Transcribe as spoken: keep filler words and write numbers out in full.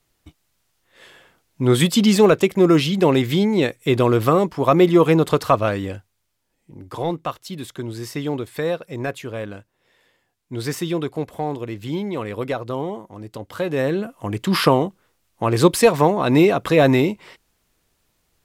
Nous utilisons la technologie dans les vignes et dans le vin pour améliorer notre travail. Une grande partie de ce que nous essayons de faire est naturelle. Nous essayons de comprendre les vignes en les regardant, en étant près d'elles, en les touchant, en les observant année après année.